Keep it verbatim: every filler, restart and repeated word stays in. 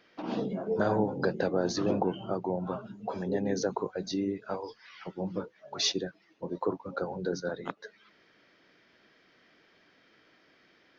naho Gatabazi we ngo agomba kumenya neza ko agiye aho agomba gushyira mu bikorwa gahunda za Leta